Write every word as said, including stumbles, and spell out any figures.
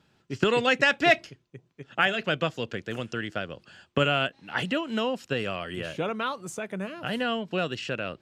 You still don't like that pick? I like my Buffalo pick. They won thirty-five oh. But uh, I don't know if they are yet. You shut them out in the second half. I know. Well, they shut out